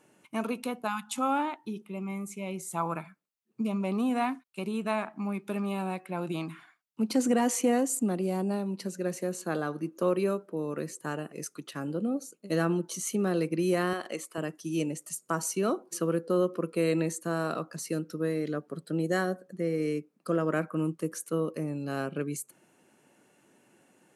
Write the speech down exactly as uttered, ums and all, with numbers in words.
Enriqueta Ochoa y Clemencia Isaura. Bienvenida, querida, muy premiada Claudina. Muchas gracias, Mariana. Muchas gracias al auditorio por estar escuchándonos. Me da muchísima alegría estar aquí en este espacio, sobre todo porque en esta ocasión tuve la oportunidad de colaborar con un texto en la revista